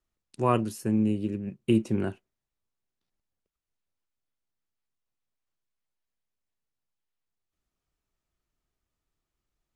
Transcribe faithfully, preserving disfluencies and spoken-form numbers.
Vardır seninle ilgili eğitimler.